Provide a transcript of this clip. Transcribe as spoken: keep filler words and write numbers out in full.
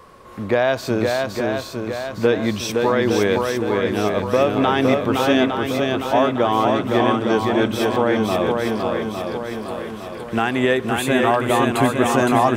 gases, gases, gases that you'd spray that with. Spray you know, above ninety percent argon, you get into this good spray mode. ninety-eight percent argon, two percent oxygen.